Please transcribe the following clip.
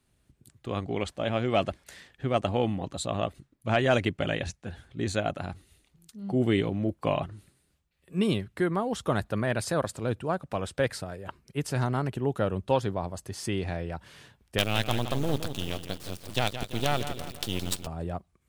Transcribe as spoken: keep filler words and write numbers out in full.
Tuohan kuulostaa ihan hyvältä, hyvältä hommalta. Saada vähän jälkipelejä sitten lisää tähän mm. kuvioon mukaan. Niin, kyllä mä uskon, että meidän seurasta löytyy aika paljon speksaajia. Itsehän ainakin lukeudun tosi vahvasti siihen ja tiedän aika monta muutakin, jotka jäl- jälkipelit kiinnostaa. Ja